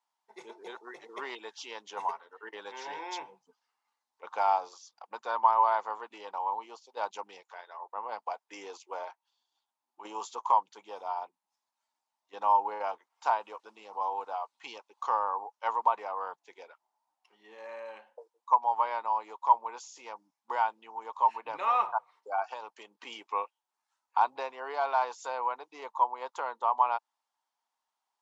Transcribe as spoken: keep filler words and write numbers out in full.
it, it, it really changed, man. It really changed. Mm. Because I tell my wife every day, you know, when we used to do Jamaica, you know, remember days where we used to come together and, you know, we are tidy up the neighborhood, uh, paint the curb, everybody are work together. Yeah. Come over here, you know, you come with the same brand new, you come with them, no. They are helping people. And then you realize, uh, when the day come, when you turn to a man,